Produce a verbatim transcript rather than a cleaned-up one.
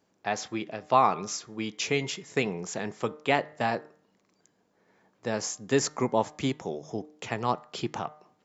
as we advance, we change things and forget that there's this group of people who cannot keep up.